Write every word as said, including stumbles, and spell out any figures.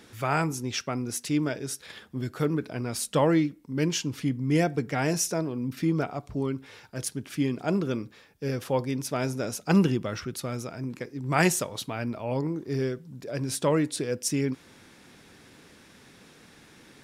wahnsinnig spannendes Thema ist und wir können mit einer Story Menschen viel mehr begeistern und viel mehr abholen als mit vielen anderen äh, Vorgehensweisen. Da ist André beispielsweise ein Meister aus meinen Augen, äh, eine Story zu erzählen.